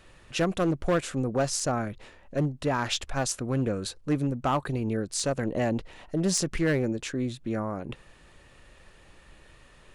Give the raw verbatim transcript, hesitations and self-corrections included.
jumped on the porch from the west side, and dashed past the windows, leaving the balcony near its southern end and disappearing in the trees beyond.